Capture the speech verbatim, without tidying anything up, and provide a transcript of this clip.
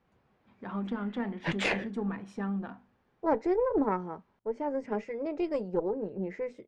然后这样蘸着吃，其实就蛮香的。哇，真的吗？我下次尝试。那这个油你你是